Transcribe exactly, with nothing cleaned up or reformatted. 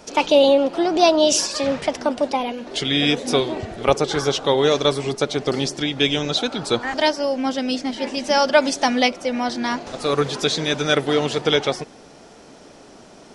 W takim klubie niż przed komputerem. Czyli co, wracacie ze szkoły, od razu rzucacie tornistry i biegiem na świetlicę? Od razu możemy iść na świetlicę, odrobić tam lekcje można. A co, rodzice się nie denerwują, że tyle czasu